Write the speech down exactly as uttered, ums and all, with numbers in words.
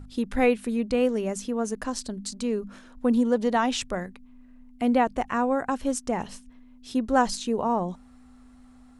He prayed for you daily as he was accustomed to do when he lived at Eichberg, and at the hour of his death he blessed you all.